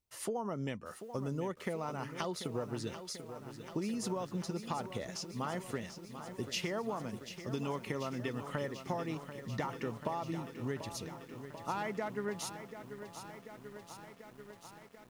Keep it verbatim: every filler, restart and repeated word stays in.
former member former of the North Carolina North House Carolina of Representatives. House of Representatives. Please welcome to the podcast my friend, the chairwoman of the North Carolina Democratic Party, Doctor Bobby Richardson. Hi, Doctor Richardson.